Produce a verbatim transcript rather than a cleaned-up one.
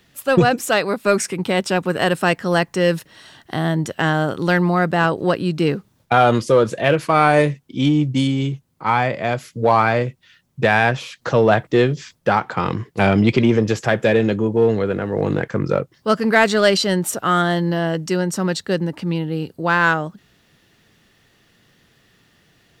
It's the website where folks can catch up with Edify Collective and uh, learn more about what you do. Um, so it's Edify, E D I F Y dash collective dot com. Um, you can even just type that into Google and we're the number one that comes up. Well, congratulations on uh, doing so much good in the community. Wow.